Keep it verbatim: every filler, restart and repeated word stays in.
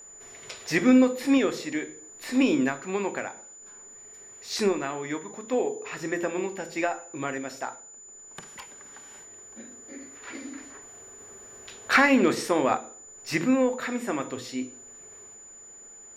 自分の罪を知る罪に泣く者から主の名を呼ぶことを始めた者たちが生まれました。カインの子孫は自分を神様とし、